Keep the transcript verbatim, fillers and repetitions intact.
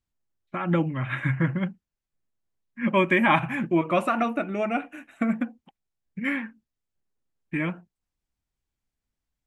Xã Đông à? Ồ thế hả? Ủa có xã Đông thật luôn á? Thế á?